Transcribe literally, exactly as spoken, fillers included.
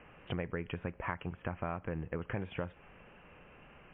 to my break, just like packing stuff up, and it was kind of stressful.